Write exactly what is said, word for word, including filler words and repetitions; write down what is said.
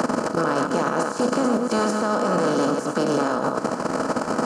my guest, you can do so in the links below.